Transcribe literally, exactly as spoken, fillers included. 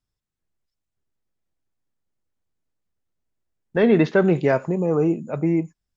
नहीं नहीं, डिस्टर्ब नहीं किया आपने। मैं वही अभी